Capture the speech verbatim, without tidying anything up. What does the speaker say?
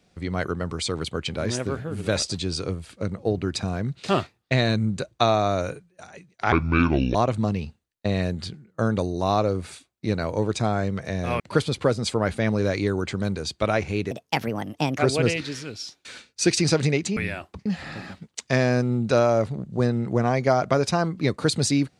You might remember Service Merchandise, Never the heard of vestiges that. of an older time. Huh. And uh, I, I made a lot of money and earned a lot of, you know, overtime, and oh. Christmas presents for my family that year were tremendous, but I hated everyone. And Christmas. What age is this? sixteen, seventeen, eighteen Oh, yeah. Okay. And uh, when when I got, by the time, you know, Christmas Eve,